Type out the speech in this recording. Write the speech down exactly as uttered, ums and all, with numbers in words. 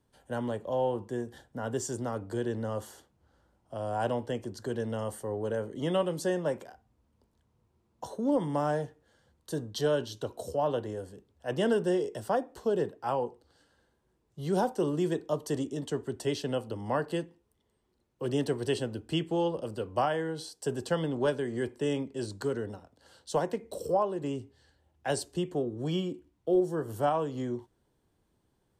And I'm like, oh, th- nah, this is not good enough. Uh, I don't think it's good enough or whatever. You know what I'm saying? Like, who am I to judge the quality of it? At the end of the day, if I put it out, you have to leave it up to the interpretation of the market or the interpretation of the people, of the buyers, to determine whether your thing is good or not. So I think quality, as people, we overvalue